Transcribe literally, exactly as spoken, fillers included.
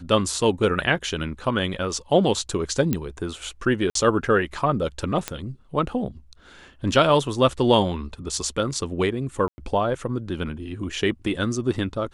done so good an action in coming as almost to extenuate his previous arbitrary conduct to nothing, went home, and Giles was left alone to the suspense of waiting for a reply from the divinity who shaped the ends of the Hintock